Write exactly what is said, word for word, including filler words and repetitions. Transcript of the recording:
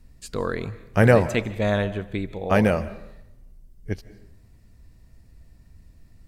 story. I know. They take advantage of people. I know. It's